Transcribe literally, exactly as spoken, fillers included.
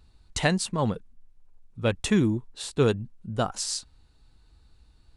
tense moment. The two stood thus.